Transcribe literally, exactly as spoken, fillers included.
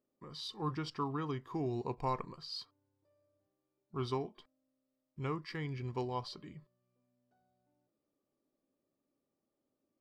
or just a really cool opotamus. Result: no change in velocity.